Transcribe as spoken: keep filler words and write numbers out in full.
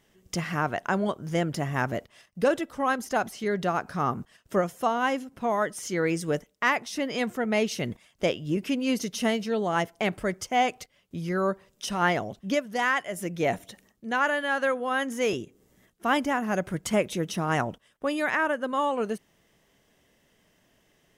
to have it. I want them to have it. Go to crime stops here dot com for a five-part series with action information that you can use to change your life and protect your child. Give that as a gift, not another onesie. Find out how to protect your child when you're out at the mall or the